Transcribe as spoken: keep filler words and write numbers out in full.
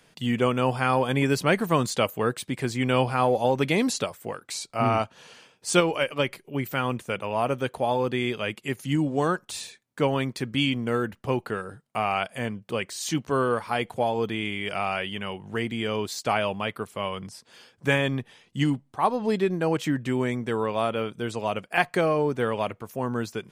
you don't know how any of this microphone stuff works because you know how all the game stuff works. Mm. Uh, so, uh, like, we found that a lot of the quality, like, if you weren't going to be nerd poker uh, and, like, super high quality, uh, you know, radio style microphones, then you probably didn't know what you were doing. There were a lot of, there's a lot of echo. There are a lot of performers that